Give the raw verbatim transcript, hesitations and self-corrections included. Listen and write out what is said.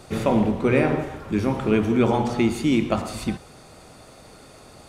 Une forme de colère de gens qui auraient voulu rentrer ici et participer.